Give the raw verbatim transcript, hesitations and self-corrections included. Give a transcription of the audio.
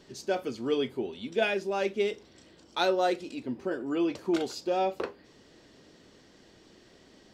This stuff is really cool. You guys like it. I like it. You can print really cool stuff.